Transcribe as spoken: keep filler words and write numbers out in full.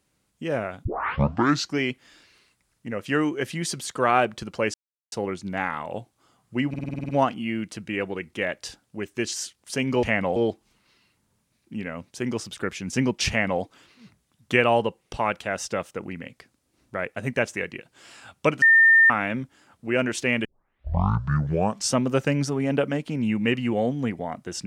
Yeah. Basically, you know, if you if you subscribe to the placeholders now, we want you to be able to get with this single panel, you know, single subscription, single channel, get all the podcast stuff that we make, right? I think that's the idea. But at the same time, we understand if you want some of the things that we end up making, you maybe you only want this